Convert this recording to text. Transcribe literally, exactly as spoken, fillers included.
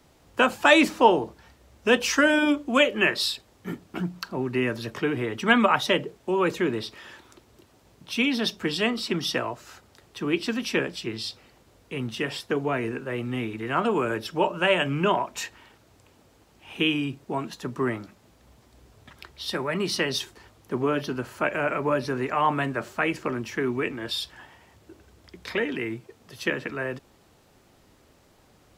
The faithful, the true witness. Oh dear, there's a clue here. Do you remember I said all the way through this, Jesus presents himself to each of the churches in just the way that they need. In other words, what they are not, he wants to bring. So when he says the words of the uh, words of the Amen, the faithful and true witness, clearly the church at Laodicea